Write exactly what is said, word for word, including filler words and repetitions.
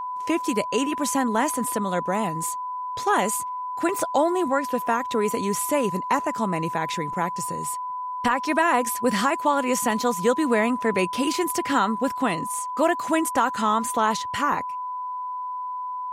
fifty to eighty percent less than similar brands. Plus, Quince only works with factories that use safe and ethical manufacturing practices. Pack your bags with high-quality essentials you'll be wearing for vacations to come with Quince. Go to quince.com slash pack